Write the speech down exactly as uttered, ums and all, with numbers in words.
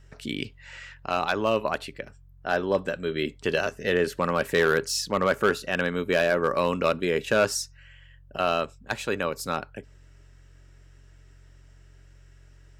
Uh, I love Hachika. I love that movie to death. It is one of my favorites. One of my first anime movie I ever owned on V H S. Uh, actually, no, it's not.